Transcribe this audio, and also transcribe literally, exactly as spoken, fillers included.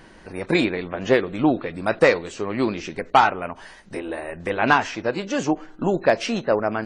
riaprire il Vangelo di Luca e di Matteo, che sono gli unici che parlano del, della nascita di Gesù, Luca cita una